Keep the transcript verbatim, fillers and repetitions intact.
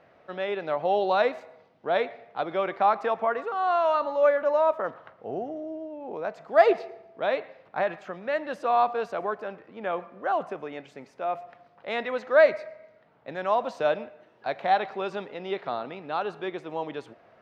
made in their whole life, right? I would go to cocktail parties. Oh, I'm a lawyer at a law firm. Oh, that's great, right? I had a tremendous office. I worked on, you know, relatively interesting stuff, and it was great. And then all of a sudden, a cataclysm in the economy, not as big as the one we just